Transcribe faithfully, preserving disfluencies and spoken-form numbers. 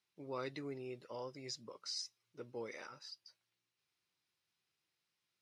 “Why do we need all these books?” the boy asked.